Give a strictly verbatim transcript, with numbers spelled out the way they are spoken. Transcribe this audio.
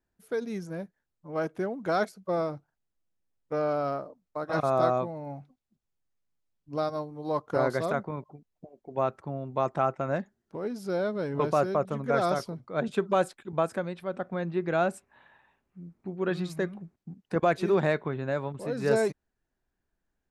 feliz, né? Não vai ter um gasto para para gastar Ah, com lá no, no local, pra gastar sabe? com, com, com, com bat- com batata, né? Pois é, velho, Pra, vai pra, ser pra tu de não gastar com. graça. A gente basic- basicamente vai estar comendo de graça por, por a gente ter, Uhum. ter batido o E, recorde, né? Vamos se pois dizer é, assim.